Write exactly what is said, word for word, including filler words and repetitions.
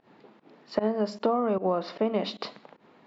Then the story was finished.